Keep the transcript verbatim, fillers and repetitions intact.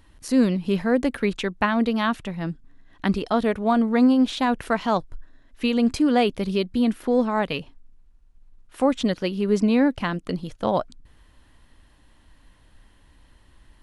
Soon he heard the creature bounding after him, and he uttered one ringing shout for help, feeling too late that he had been foolhardy. Fortunately, he was nearer camp than he thought.